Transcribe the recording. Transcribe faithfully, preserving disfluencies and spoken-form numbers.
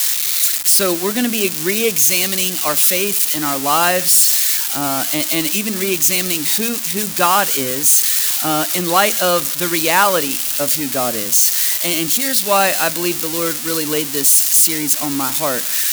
So we're going to be re-examining our faith and our lives, uh, and, and even re-examining who, who God is uh, in light of the reality of who God is. And, and here's why I believe the Lord really laid this series on my heart.